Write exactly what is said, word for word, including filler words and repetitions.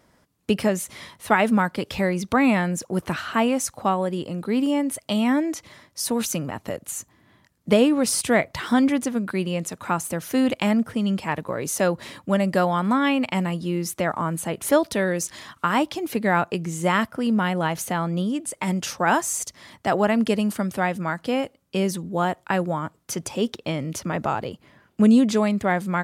Because Thrive Market carries brands with the highest quality ingredients and sourcing methods. They restrict hundreds of ingredients across their food and cleaning categories. So when I go online and I use their on-site filters, I can figure out exactly my lifestyle needs and trust that what I'm getting from Thrive Market is what I want to take into my body. When you join Thrive Market,